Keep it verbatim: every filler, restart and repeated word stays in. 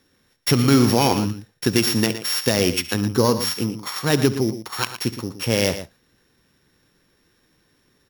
to move on to this next stage, and God's incredible practical care